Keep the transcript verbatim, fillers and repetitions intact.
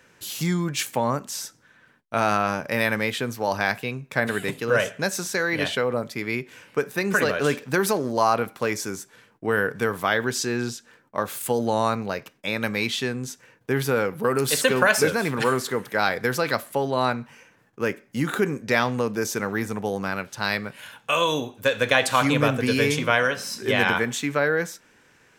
huge fonts uh, and animations while hacking. Kind of ridiculous. Right. Necessary yeah. to show it on T V. But things Pretty like, much. like, there's a lot of places where their viruses are full on like animations. There's a rotoscope. It's impressive. There's not even a rotoscoped guy. There's like a full on, like, you couldn't download this in a reasonable amount of time. Oh, the the guy talking Human about the Da Vinci virus? In yeah. the Da Vinci virus.